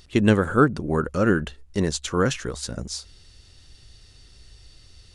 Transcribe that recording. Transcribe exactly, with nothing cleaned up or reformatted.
He had never heard the word uttered in its terrestrial sense.